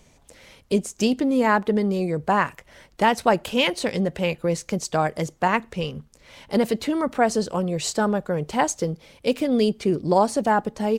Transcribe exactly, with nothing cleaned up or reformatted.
It's deep in the abdomen near your back. That's why cancer in the pancreas can start as back pain. And if a tumor presses on your stomach or intestine, it can lead to loss of appetite,